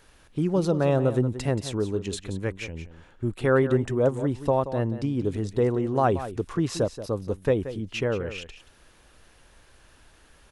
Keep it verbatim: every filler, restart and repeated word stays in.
He was a man of intense religious conviction, who carried into every thought and deed of his daily life the precepts of the faith he cherished.